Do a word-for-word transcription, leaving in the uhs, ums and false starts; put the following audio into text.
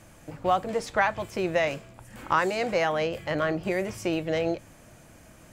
Welcome to Scrapple T V. I'm Ann Bailey, and I'm here this evening